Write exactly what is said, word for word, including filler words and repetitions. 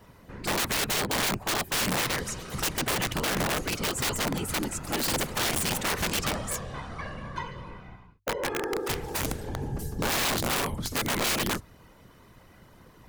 Offers available from qualifying riders. Click the button to learn more. Retail sales only. Some exclusions apply. See store for details. Last house, the